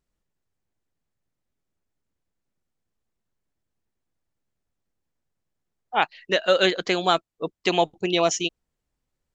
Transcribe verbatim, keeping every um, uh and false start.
Ah, né, eu, eu eu tenho uma, eu tenho uma opinião assim.